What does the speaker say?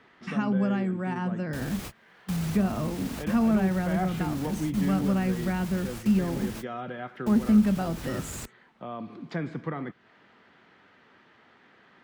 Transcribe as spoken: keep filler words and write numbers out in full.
Someday how would I rather like go? And how would I, I rather go about what this? What would I the, rather feel or think about this? Um, tends to put on the